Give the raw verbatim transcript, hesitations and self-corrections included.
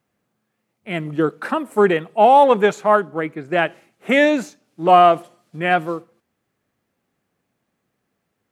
And your comfort in all of this heartbreak is that His love never